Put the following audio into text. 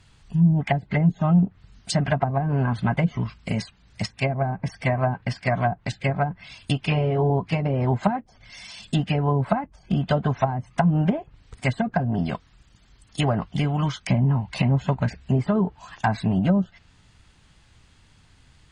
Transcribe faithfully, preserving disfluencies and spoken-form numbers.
i que els plens són, sempre parlen els mateixos, és esquerra, esquerra, esquerra, esquerra, i que, ho, que bé ho faig, i que ho faig, i tot ho faig tan bé que sóc el millor. I bueno, diu-los que no, que no sóc, ni sou els millors,